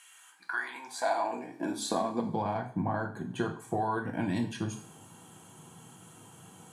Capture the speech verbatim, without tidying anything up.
Grating sound and saw the black mark jerk forward an inch or so.